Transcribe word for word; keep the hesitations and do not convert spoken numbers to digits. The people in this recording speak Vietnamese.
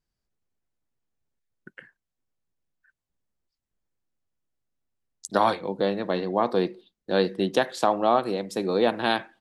Rồi, ok, như vậy thì quá tuyệt. Rồi thì chắc xong đó thì em sẽ gửi anh ha.